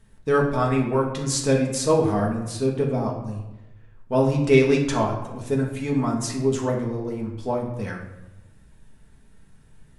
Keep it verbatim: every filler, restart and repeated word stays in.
Thereupon he worked and studied so hard and so devoutly, while he daily taught, that within a few months he was regularly employed there.